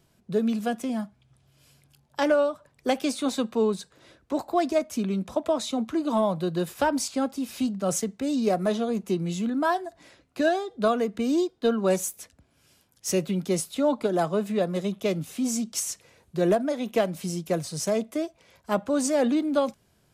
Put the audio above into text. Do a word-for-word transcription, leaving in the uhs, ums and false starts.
deux mille vingt et un. Alors, la question se pose, pourquoi y a-t-il une proportion plus grande de femmes scientifiques dans ces pays à majorité musulmane que dans les pays de l'Ouest? C'est une question que la revue américaine Physics de l'American Physical Society a posée à l'une d'entre